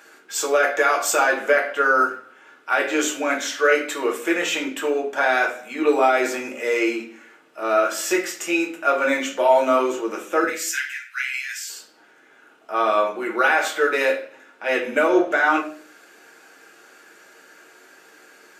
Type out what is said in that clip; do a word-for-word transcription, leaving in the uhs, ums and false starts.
select outside vector. I just went straight to a finishing tool path utilizing a uh, sixteenth of an inch ball nose with a thirty second radius. Uh, we rastered it. I had no bound.